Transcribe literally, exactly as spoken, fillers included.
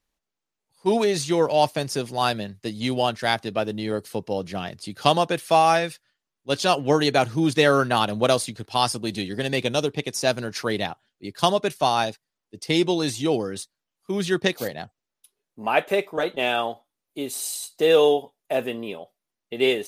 who is your offensive lineman that you want drafted by the New York Football Giants? You come up at five. Let's not worry about who's there or not and what else you could possibly do. You're going to make another pick at seven or trade out. But you come up at five. The table is yours. Who's your pick right now? My pick right now is still Evan Neal. It is.